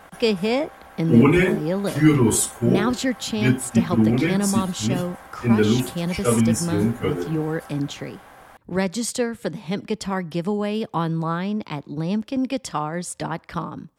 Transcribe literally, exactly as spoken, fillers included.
a hit and then play a lick. Now's your chance to help the Canna Mom Show crush cannabis stigma with your entry. Register for the Hemp Guitar giveaway online at lambkin guitars dot com.